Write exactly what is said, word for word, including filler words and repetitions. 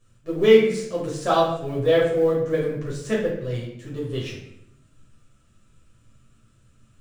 The Whigs of the South were therefore driven precipitately to division.